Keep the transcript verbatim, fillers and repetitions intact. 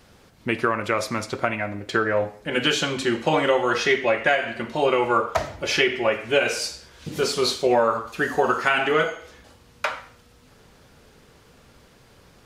make your own adjustments depending on the material. In addition to pulling it over a shape like that, you can pull it over a shape like this. This was for three-quarter conduit.